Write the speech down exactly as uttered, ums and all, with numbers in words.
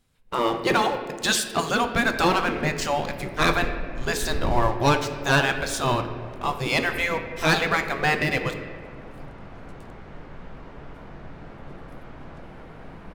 Um, you know, just a little bit of Donovan Mitchell. If you haven't listened or watched that episode of the interview, highly recommend it. It was